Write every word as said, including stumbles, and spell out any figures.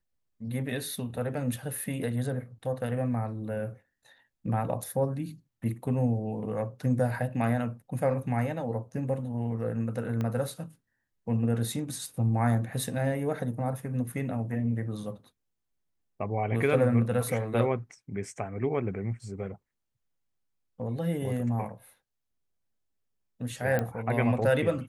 جي بي اس، وتقريبا مش عارف في أجهزة بيحطوها تقريبا مع ال مع الأطفال دي، بيكونوا رابطين بقى حاجات معينة، بيكون في علامات معينة، ورابطين برضو المدر- المدرسة والمدرسين بسيستم معين، بحيث إن أي واحد يكون عارف ابنه فين أو بيعمل إيه بالظبط، طب وعلى كده ودخل البر- المدرسة ولا البروجكت لأ. دوت بيستعملوه ولا بيرموه في الزبالة؟ والله وقت ما التخرج. أعرف، مش بس عارف والله، حاجة هما متوقع تقريبا